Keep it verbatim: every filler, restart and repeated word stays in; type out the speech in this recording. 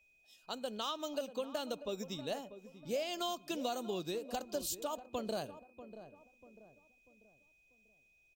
அந்த நாமங்கள் கொண்ட அந்த பகுதியில ஏனோக்குன்னு வரும்போது கர்த்தர் ஸ்டாப் பண்றாரு.